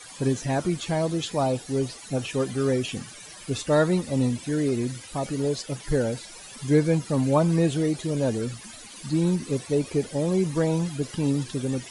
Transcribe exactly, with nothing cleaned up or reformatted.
but its happy childish life was of short duration. The starving and infuriated populace of Paris, driven from one misery to another, deemed if they could only bring the king to the